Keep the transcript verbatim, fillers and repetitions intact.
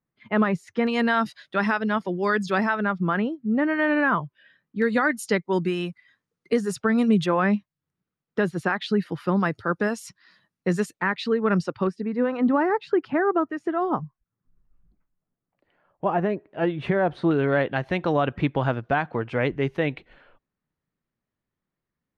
Am I skinny enough? Do I have enough awards? Do I have enough money? No, no, no, no, no. Your yardstick will be, is this bringing me joy? Does this actually fulfill my purpose? Is this actually what I'm supposed to be doing? And do I actually care about this at all? Well, I think uh, you're absolutely right. And I think a lot of people have it backwards, right? They think